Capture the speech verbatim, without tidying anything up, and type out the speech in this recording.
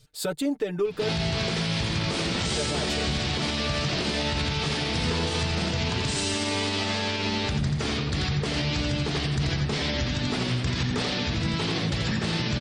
Sachin Tendulkar